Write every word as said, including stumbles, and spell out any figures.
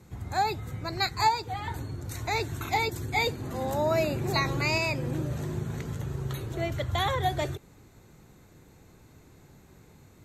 ơi mình nè ơi ơi ơi ơi ôi làng men chui bịch tớ rồi